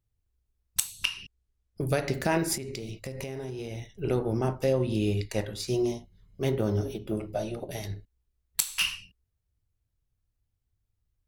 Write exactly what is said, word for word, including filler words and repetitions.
Vatican City kekena ye lobo ma peu ye keto singe me donyo idul pa U N.